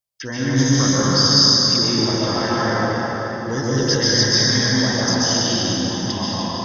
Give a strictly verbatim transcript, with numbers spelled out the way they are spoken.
Drains furnace fueled by fire with the transparent glass sheet on top.